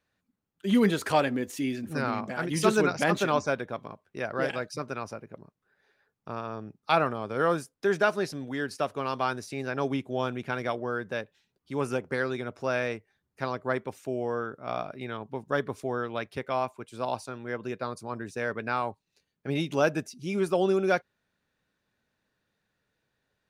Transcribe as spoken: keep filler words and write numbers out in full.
You wouldn't just cut him mid-season for no, being bad. I mean, you something, just something else had to come up. Yeah, right. Yeah. Like something else had to come up. Um, I don't know. There was, there's definitely some weird stuff going on behind the scenes. I know week one, we kind of got word that he was like barely going to play, kind of like right before, uh, you know, right before like kickoff, which was awesome. We were able to get down some unders there, but now, I mean, he led the, t- he was the only one who got